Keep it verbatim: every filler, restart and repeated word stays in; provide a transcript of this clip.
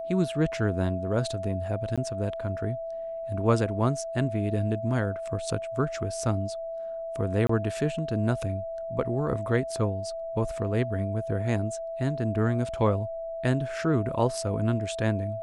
He was richer than the rest of the inhabitants of that country, and was at once envied and admired for such virtuous sons, for they were deficient in nothing, but were of great souls, both for laboring with their hands and enduring of toil, and shrewd also in understanding.